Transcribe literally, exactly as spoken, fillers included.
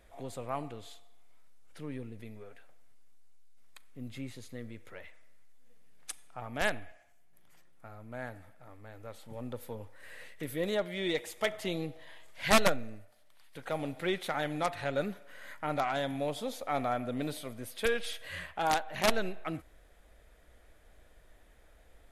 goes around us through your living word. In Jesus' name we pray. Amen. Amen. Amen. That's wonderful. If any of you expecting Helen to come and preach, I am not Helen, and I am Moses, and I am the minister of this church. Uh, Helen,